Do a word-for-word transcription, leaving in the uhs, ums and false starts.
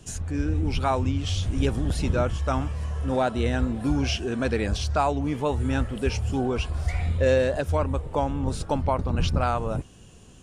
que os ralis e a velocidade estão no A D N dos madeirenses, tal o envolvimento das pessoas, a forma como se comportam na estrada.